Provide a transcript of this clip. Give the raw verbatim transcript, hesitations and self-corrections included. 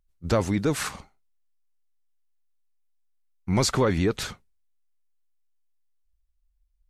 Давыдов, Москвовед,